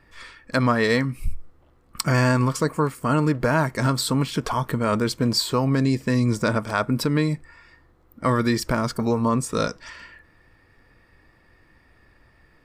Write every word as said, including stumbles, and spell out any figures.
M I A. And looks like we're finally back. I have so much to talk about. There's been so many things that have happened to me over these past couple of months that